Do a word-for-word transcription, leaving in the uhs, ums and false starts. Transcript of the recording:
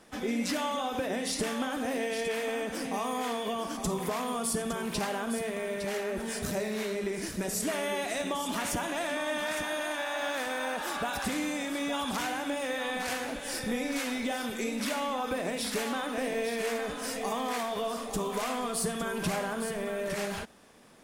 اینجا بهشت منه آقا، تو واسه من کرمه، خیلی مثل امام حسنه، وقتی میام حرمه میگم اینجا بهشت منه آقا، تو واسه من کرمه.